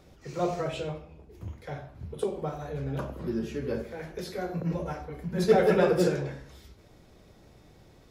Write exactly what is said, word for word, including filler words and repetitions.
Your blood pressure. Okay, we'll talk about that in a minute. With the sugar. Okay, let's go, not that quick. Let's go for another two.